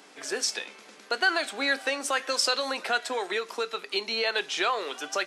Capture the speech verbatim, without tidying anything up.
existing. But then there's weird things like they'll suddenly cut to a real clip of Indiana Jones. It's like